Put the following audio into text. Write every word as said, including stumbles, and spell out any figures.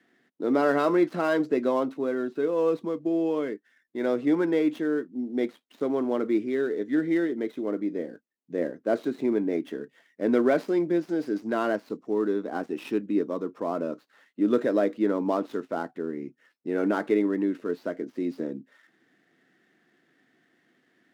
No matter how many times they go on Twitter and say, oh, it's my boy. You know, human nature makes someone want to be here. If you're here, it makes you want to be there. There. That's just human nature. And the wrestling business is not as supportive as it should be of other products. You look at like, you know, Monster Factory, you know, not getting renewed for a second season.